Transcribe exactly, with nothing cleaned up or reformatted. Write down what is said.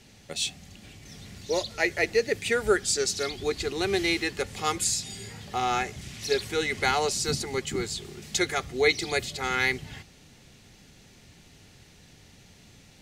Well, I, I did the PureVert system, which eliminated the pumps uh, to fill your ballast system, which was took up way too much time.